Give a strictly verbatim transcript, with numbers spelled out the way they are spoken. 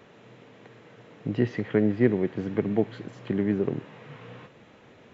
где синхронизировать sberbox с телевизором